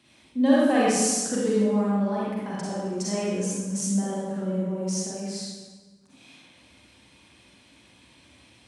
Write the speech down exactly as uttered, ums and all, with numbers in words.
No face could be more unlike that ugly tailor's than this melancholy boy's face.